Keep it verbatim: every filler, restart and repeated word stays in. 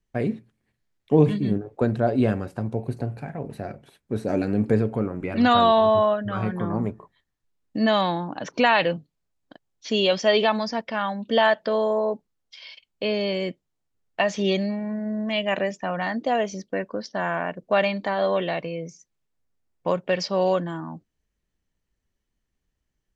Ahí. Uy, y Ujú. uno encuentra, y además tampoco es tan caro, o sea, pues, pues hablando en peso colombiano también es No, más no, no, económico. no, es claro. Sí, o sea, digamos acá un plato eh, así en un mega restaurante a veces puede costar cuarenta dólares por persona.